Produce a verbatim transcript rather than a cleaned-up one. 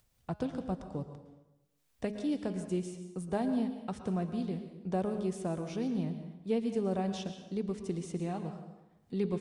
а только под код. Такие, как здесь, здания, автомобили, дороги и сооружения я видела раньше либо в телесериалах, либо в